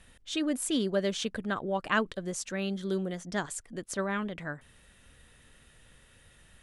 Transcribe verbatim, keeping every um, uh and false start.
She would see whether she could not walk out of the strange luminous dusk that surrounded her.